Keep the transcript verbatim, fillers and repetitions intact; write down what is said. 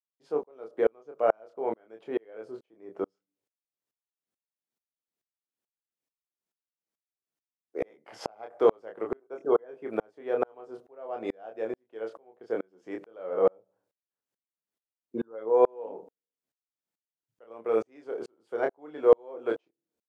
piso con las piernas separadas como me han hecho llegar esos chinitos. Exacto, o sea, creo que ahorita si voy al gimnasio ya nada más es pura vanidad, ya ni siquiera es como que se necesite, la verdad. Y luego, perdón, perdón, sí, su- su- suena cool y luego lo